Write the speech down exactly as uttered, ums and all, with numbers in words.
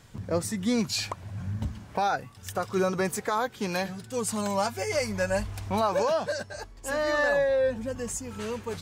É o seguinte, pai, você tá cuidando bem desse carro aqui, né? Eu tô, só não lavei ainda, né? Não lavou? Você é... viu, Léo? Eu já desci rampa de